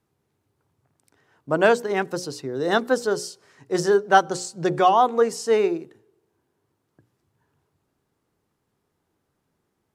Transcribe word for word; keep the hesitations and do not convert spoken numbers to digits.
But notice the emphasis here. The emphasis is that the, the godly seed